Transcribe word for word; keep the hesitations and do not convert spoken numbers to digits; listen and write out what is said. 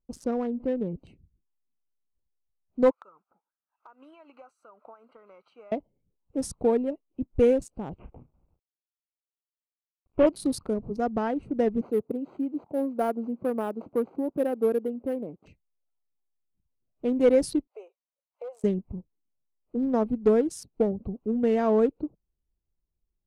Ligação à internet. No campo, a minha ligação com a internet é escolha I P estático. Todos os campos abaixo devem ser preenchidos com os dados informados por sua operadora da internet. Endereço I P, exemplo, cento e noventa e dois ponto cento e sessenta e oito